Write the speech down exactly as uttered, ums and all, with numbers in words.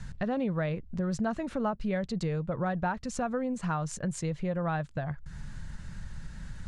At any rate, there was nothing for Lapierre to do but ride back to Savarine's house and see if he had arrived there.